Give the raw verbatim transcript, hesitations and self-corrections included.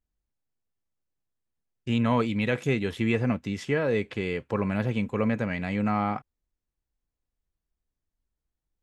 Sí, no, y mira que yo sí vi esa noticia de que por lo menos aquí en Colombia también hay una